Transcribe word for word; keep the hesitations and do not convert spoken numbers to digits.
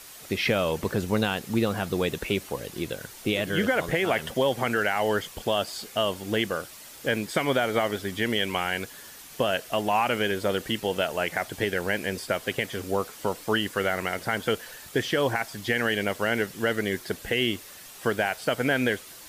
the show because we're not we don't have the way to pay for it either. The editor, you've got to pay like twelve hundred hours plus of labor, and some of that is obviously Jimmy and mine, but a lot of it is other people that like have to pay their rent and stuff. They can't just work for free for that amount of time. So the show has to generate enough re- revenue to pay for that stuff. And then there's